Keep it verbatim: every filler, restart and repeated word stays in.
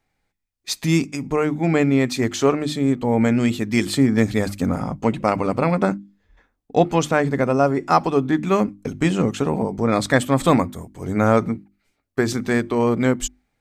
Στη προηγούμενη έτσι εξόρμηση το μενού είχε ντι ελ σι, δεν χρειάστηκε να πω και πάρα πολλά πράγματα. Όπως θα έχετε καταλάβει από τον τίτλο, ελπίζω, ξέρω εγώ, μπορεί να σκάσει στον αυτόματο, μπορεί να παίζετε το νέο επεισόδιο